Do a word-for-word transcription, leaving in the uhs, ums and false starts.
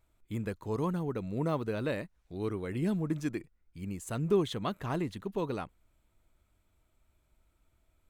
இந்த கொரோனாவோட மூணாவது அல ஒரு வழியா முடிஞ்சது, இனி சந்தோஷமா காலேஜுக்கு போகலாம்.